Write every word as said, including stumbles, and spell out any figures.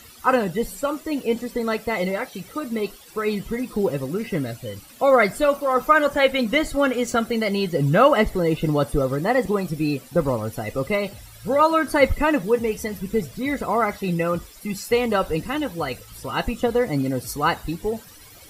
I don't know, just something interesting like that, and it actually could make for a pretty cool evolution method. Alright, so for our final typing, this one is something that needs no explanation whatsoever, and that is going to be the Brawler type, okay? Brawler type kind of would make sense because deers are actually known to stand up and kind of like slap each other and, you know, slap people.